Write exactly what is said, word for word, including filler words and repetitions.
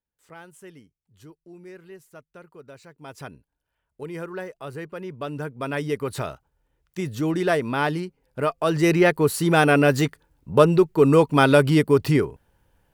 फ्रान्सेली, जो उमेरले सत्तरको दशकमा छन्, उनीहरूलाई अझै पनि बन्धक बनाइएको छ, ती जोडीलाई माली र अल्जेरियाको सिमानानजिक बन्दुकको नोकमा लगिएको थियो।